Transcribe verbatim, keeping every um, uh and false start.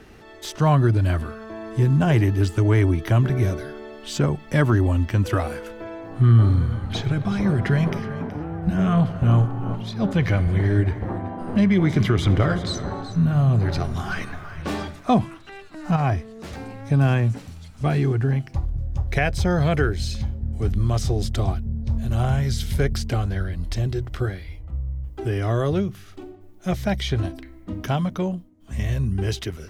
Stronger than ever, united is the way we come together, so everyone can thrive. Hmm, should I buy her a drink? No, no, she'll think I'm weird. Maybe we can throw some darts? No, there's a line. Oh, hi. Can I buy you a drink? Cats are hunters with muscles taut and eyes fixed on their intended prey. They are aloof, affectionate, comical, and mischievous.